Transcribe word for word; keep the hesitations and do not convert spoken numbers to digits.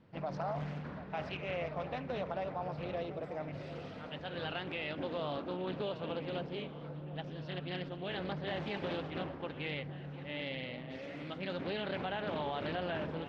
pasado, así que contento y ojalá que podamos seguir ahí por este camino. A pesar del arranque un poco tumultuoso, por decirlo así, las sensaciones finales son buenas, más allá del tiempo, digo, sino porque eh, me imagino que pudieron reparar o arreglar la solución.